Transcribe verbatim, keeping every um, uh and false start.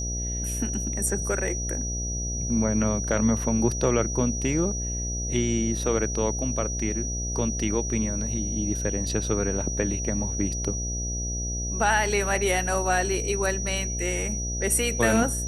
Eso es correcto. Bueno, Carmen, fue un gusto hablar contigo y sobre todo compartir contigo opiniones y, y diferencias sobre las pelis que hemos visto. Vale, Mariano, vale, igualmente. Bueno, Besitos.